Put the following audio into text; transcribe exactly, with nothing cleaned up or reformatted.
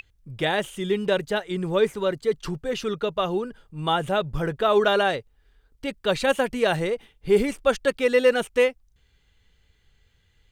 Gas सिलिंडरच्या इनव्हॉइसवरचे छुपे शुल्क पाहून माझा भडका उडालाय. ते कशासाठी आहे हेही स्पष्ट केलेले नसते.